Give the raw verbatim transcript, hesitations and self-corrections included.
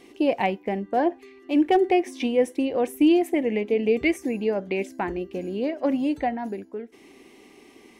के आइकन पर income tax, GST और सीए से रिलेटेड लेटेस्ट वीडियो अपडेट्स पाने के लिए, और ये करना बिल्कुल